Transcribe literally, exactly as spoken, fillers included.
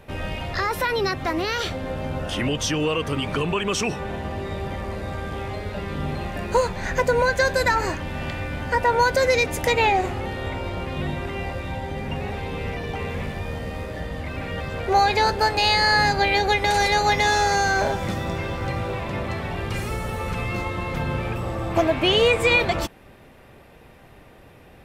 朝になったね。気持ちを新たに頑張りましょう。あ、あともうちょっとだ。あともうちょっとで作る。もうちょっとね。ぐるぐるぐるぐる。この ビージーエム